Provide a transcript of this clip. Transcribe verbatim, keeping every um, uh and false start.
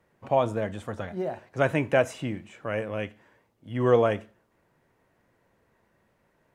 Pause there just for a second. Yeah. Because I think that's huge, right? Like, you were like,